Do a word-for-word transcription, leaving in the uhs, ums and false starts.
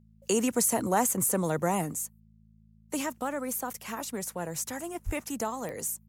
eighty percent less than similar brands. They have buttery soft cashmere sweaters starting at fifty dollars.